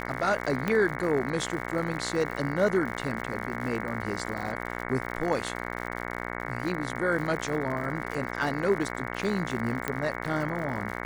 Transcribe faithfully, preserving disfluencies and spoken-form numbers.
About a year ago, Mister Fleming said another attempt had been made on his life with poison. He was very much alarmed, and I noticed a change in him from that time on.